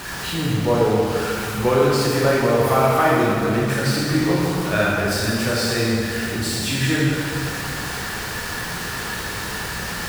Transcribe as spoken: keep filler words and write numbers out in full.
Boyle, Boyle, if you like, well, I find them interesting people. Um, it's an interesting institution.